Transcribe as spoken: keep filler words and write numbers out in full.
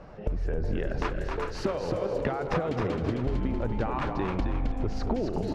He says yes. So God tells me we will be adopting the schools